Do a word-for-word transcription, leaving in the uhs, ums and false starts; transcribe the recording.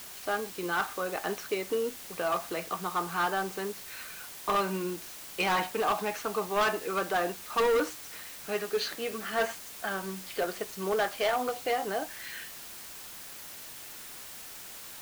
dann die Nachfolge antreten oder auch vielleicht auch noch am Hadern sind. Und ja, ich bin aufmerksam geworden über deinen Post, weil du geschrieben hast, ähm, ich glaube, es ist jetzt ein Monat her ungefähr, ne?